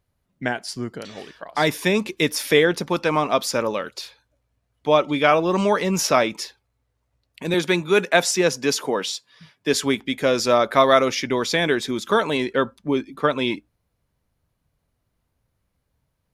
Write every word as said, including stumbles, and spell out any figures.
Matt Sluka and Holy Cross. I think it's fair to put them on upset alert, but we got a little more insight, and there's been good F C S discourse this week because uh, Colorado's Shedeur Sanders, who is currently or was currently